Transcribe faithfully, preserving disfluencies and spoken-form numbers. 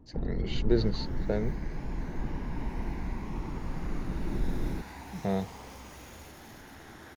مش بيزنس فاهم. اه